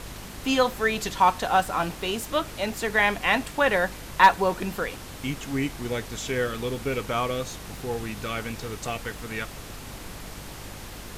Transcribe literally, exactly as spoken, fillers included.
Feel free to talk to us on Facebook, Instagram, and Twitter at Woken Free. Each week, we like to share a little bit about us before we dive into the topic for the episode.